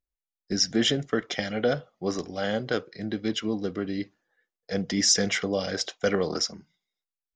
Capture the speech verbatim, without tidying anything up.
His vision for Canada was a land of individual liberty and decentralized federalism.